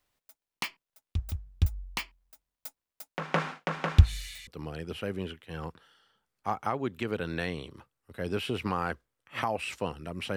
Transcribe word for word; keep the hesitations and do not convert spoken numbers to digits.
The money, the savings account, I, I would give it a name. Okay, this is my house fund. I'm saying